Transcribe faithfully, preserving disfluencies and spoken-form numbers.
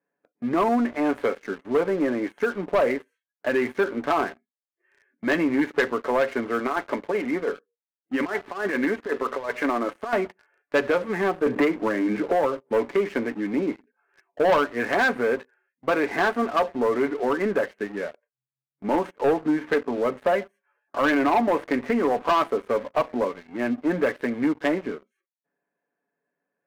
known ancestors living in a certain place at a certain time. Many newspaper collections are not complete either. You might find a newspaper collection on a site that doesn't have the date range or location that you need. Or it has it, but it hasn't uploaded or indexed it yet. Most old newspaper websites are in an almost continual process of uploading and indexing new pages.